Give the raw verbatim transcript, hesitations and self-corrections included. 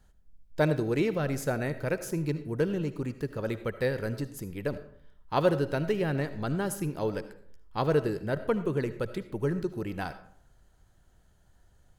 தனது ஒரே வாரிசான கரக் சிங்கின் உடல்நிலை குறித்து கவலைப்பட்ட ரஞ்சித் சிங்கிடம் அவரது தந்தையான மன்னா சிங் ஔலக் அவரது நற்பண்புகளைப் பற்றிப் புகழ்ந்து கூறினார்.